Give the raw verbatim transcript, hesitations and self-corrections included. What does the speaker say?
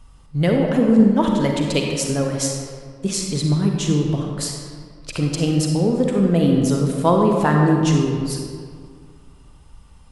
No, I will not let you take this, Lois. This is my jewel box. It contains all that remains of the Folly family jewels.